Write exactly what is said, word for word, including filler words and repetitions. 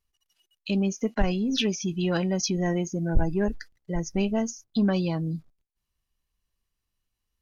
En este país residió en las ciudades de Nueva York, Las Vegas y Miami.